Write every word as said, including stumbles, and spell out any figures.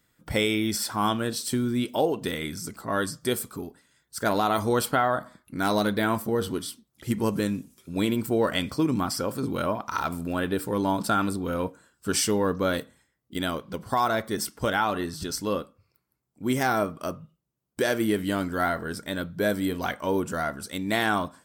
pays homage to the old days. The car is difficult. It's got a lot of horsepower, not a lot of downforce, which people have been waiting for, including myself as well. I've wanted it for a long time as well, for sure. But, you know, the product it's put out is just, look, we have a bevy of young drivers and a bevy of like old drivers. And now